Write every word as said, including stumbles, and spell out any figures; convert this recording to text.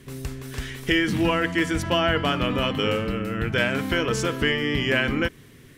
His work is inspired by none other than philosophy and